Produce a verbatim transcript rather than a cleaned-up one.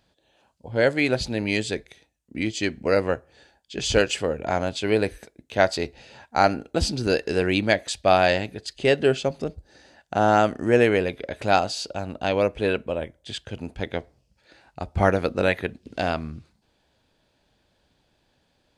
wherever you listen to music, YouTube, wherever, just search for it, and it's really catchy. And listen to the the remix by, I think it's Kid or something. Um, really, really a class, and I would have played it, but I just couldn't pick up a part of it that I could um